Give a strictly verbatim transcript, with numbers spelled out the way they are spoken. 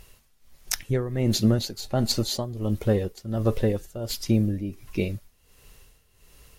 He remains the most expensive Sunderland player to never play a first-team league game.